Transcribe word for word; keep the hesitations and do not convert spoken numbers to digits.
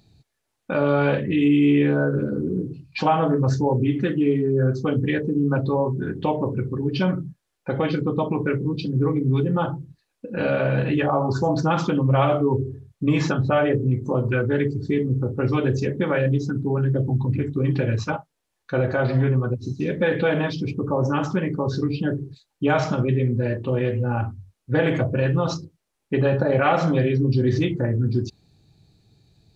i članovima svoje obitelji, svojim prijateljima to toplo preporučam. Također to toplo preporučam i drugim ljudima. Ja u svom znanstvenom radu nisam savjetnik od velikih firmi koje proizvode cjepiva, ja nisam tu u nekakvom konfliktu interesa kada kažem ljudima da se cijepe. To je nešto što kao znanstvenik, kao stručnjak jasno vidim da je to jedna velika prednost i da je taj razmjer između rizika, između